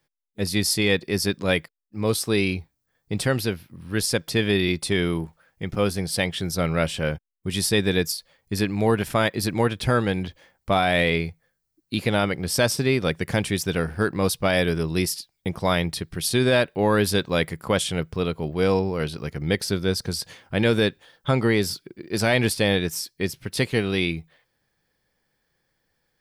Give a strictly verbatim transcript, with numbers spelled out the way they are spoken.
as you see it? Is it like mostly in terms of receptivity to imposing sanctions on Russia? Would you say that it's is it more defined? Is it more determined by economic necessity, like the countries that are hurt most by it are the least inclined to pursue that, or is it like a question of political will, or is it like a mix of this? Because I know that Hungary is, as I understand it, it's it's particularly